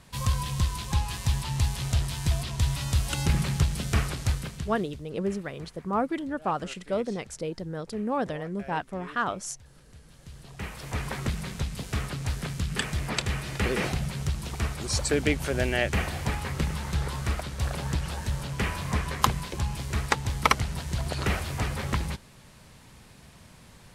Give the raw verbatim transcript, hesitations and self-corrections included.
One evening, it was arranged that Margaret and her father should go the next day to Milton Northern and look out for a house. It's too big for the net.